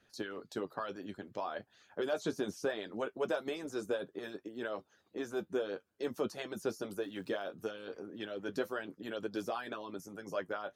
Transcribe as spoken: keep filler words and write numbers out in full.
to to a car that you can buy. I mean, that's just insane. What what that means is that it, you know is that the infotainment systems that you get, the you know the different you know the design elements and things like that,